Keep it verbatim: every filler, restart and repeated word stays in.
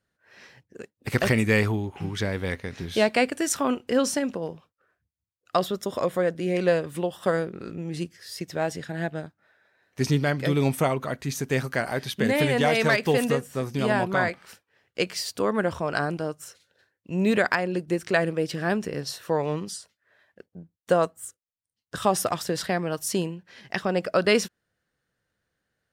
Ik heb uh, geen idee hoe, hoe zij werken. Dus. Ja, kijk, het is gewoon heel simpel. Als we het toch over die hele vlogger muzieksituatie gaan hebben. Het is niet mijn bedoeling om vrouwelijke artiesten tegen elkaar uit te spelen. Nee, ik vind het juist nee, heel tof dat, dit, dat het nu ja, allemaal kan. Maar ik, ik stoor me er gewoon aan dat nu er eindelijk dit kleine beetje ruimte is voor ons. Dat gasten achter de schermen dat zien. En gewoon denken, oh, deze